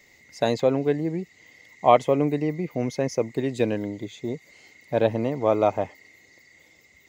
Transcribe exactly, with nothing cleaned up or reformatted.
Science वालों के लिए भी, आर्ट्स वालों के लिए भी, होम साइंस सबके लिए जनरल इंग्लिश ही रहने वाला है।